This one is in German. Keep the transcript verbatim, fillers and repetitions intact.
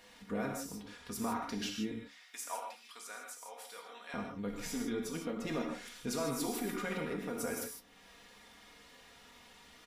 Brands und das Marketing-Spielen ist auch die Präsenz auf der O M R. Und da sind wir wieder zurück beim Thema. Es waren so viele Creator und Influencer.